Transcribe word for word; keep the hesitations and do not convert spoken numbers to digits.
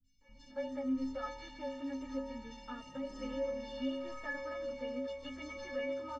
అబ్బాయి తనని టార్చర్ చేస్తున్నట్టు చెప్పింది. ఆ అబ్బాయి పేరు ఏం చేస్తాడో కూడా నాకు తెలియదు. ఇక్కడి నుంచి వెళ్ళక మాత్రం